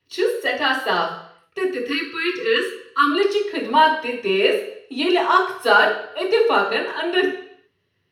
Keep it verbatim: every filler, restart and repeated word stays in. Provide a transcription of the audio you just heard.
چھُس سٮ۪ٹھاہ صاف تہٕ تتھے پٲٹھۍ ٲس عملٕچ خدمات تہِ تیز ییٚلہ اکھ ژر اتفاقن انٛدر